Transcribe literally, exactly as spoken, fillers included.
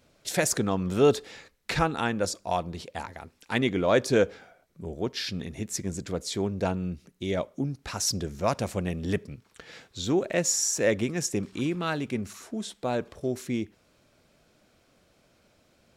festgenommen wird, kann einen das ordentlich ärgern. Einige Leute rutschen in hitzigen Situationen dann eher unpassende Wörter von den Lippen. So es erging es dem ehemaligen Fußballprofi